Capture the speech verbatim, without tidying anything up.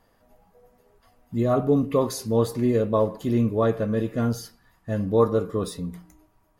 The album talks mostly about killing white Americans and border crossing.